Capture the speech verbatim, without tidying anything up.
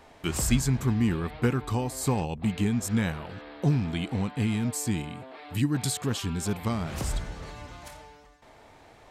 The season premiere of Better Call Saul begins now, only on A M C. Viewer discretion is advised.